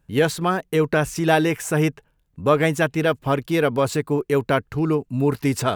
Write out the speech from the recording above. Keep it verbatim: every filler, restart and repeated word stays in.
यसमा एउटा शिलालेखसहित बगैँचातिर फर्किएर बसेको एउटा ठुलो मूर्ति छ।